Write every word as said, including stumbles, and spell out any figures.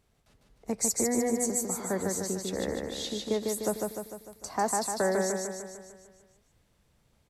Experience is the hardest teacher. She gives the test first,